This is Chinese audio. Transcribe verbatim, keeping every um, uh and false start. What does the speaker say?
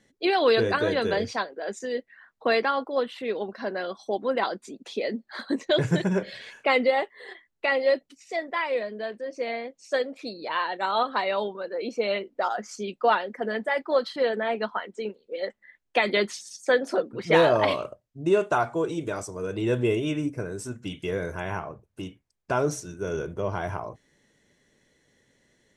因为我刚刚原本想的是回到过去，我们可能活不了几天，就是感觉感觉现代人的这些身体呀、啊，然后还有我们的一些呃习惯，可能在过去的那一个环境里面，感觉生存不下来。没有，你有打过疫苗什么的，你的免疫力可能是比别人还好，比当时的人都还好。